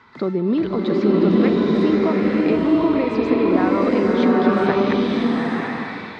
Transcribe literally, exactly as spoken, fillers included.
de mil ochocientos veinticinco en un congreso celebrado en Chuquisaca.